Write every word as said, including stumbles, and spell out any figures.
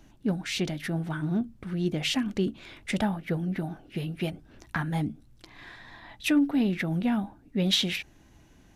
永世的君王，独一的上帝，直到永永远远。阿们。尊贵荣耀原是